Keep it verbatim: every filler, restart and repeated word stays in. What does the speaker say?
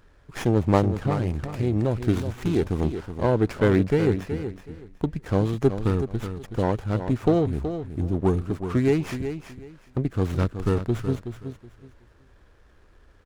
sin of mankind came not as the fiat of an arbitrary deity, but because of the purpose which God had before him in the work of creation, and because that purpose was